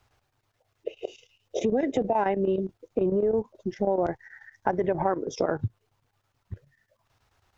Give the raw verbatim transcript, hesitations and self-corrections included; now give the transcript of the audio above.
She went to buy me a new controller at the department store.